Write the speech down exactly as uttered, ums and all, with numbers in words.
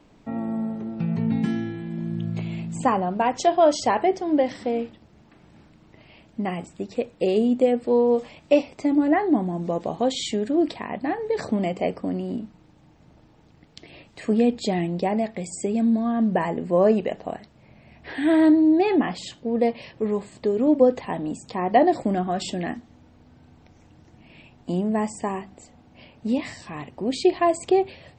سلام بچه ها، شبتون بخیر. نزدیک عیده و احتمالاً مامان باباها شروع کردن به خونه تکونی. توی جنگل قصه ما هم بلوایی بپار. همه مشغول رفت و روب و تمیز کردن خونه هاشونن. این وسط یه خرگوشی هست که